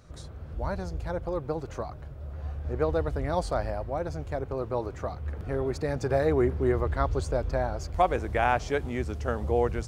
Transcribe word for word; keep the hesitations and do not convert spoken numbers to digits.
Why doesn't Caterpillar build a truck? They build everything else I have. Why doesn't Caterpillar build a truck? Here we stand today, we, we have accomplished that task. Probably as a guy, I shouldn't use the term gorgeous.